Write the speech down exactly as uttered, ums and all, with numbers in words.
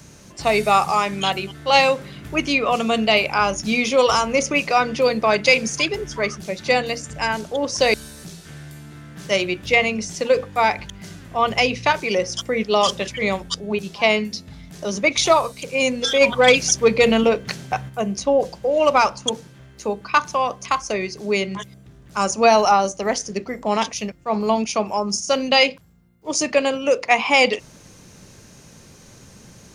October. I'm Maddie Flail with you on a Monday as usual, and this week I'm joined by James Stevens, Racing Post journalist, and also David Jennings to look back on a fabulous Prix de l'Arc de Triomphe weekend. There was a big shock in the big race. We're going to look and talk all about Tor- Torquato Tasso's win, as well as the rest of the Group one action from Longchamp on Sunday. Also going to look ahead